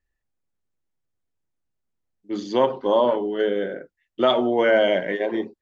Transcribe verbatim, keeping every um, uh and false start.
بالظبط اه و... لا ويعني